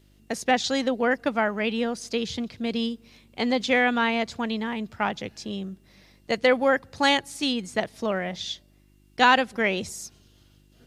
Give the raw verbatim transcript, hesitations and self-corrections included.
especially the work of our radio station committee and the Jeremiah twenty-nine project team, that their work plants seeds that flourish. God of grace,